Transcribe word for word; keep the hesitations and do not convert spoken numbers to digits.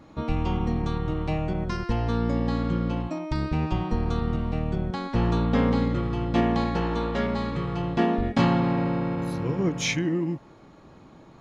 Зачем?